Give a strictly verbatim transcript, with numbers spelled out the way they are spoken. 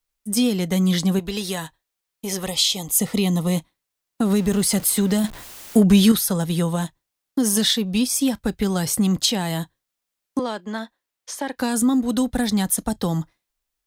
Дели до нижнего белья. Извращенцы хреновые. Выберусь отсюда, убью Соловьева. Зашибись, я попила с ним чая. Ладно, с сарказмом буду упражняться потом.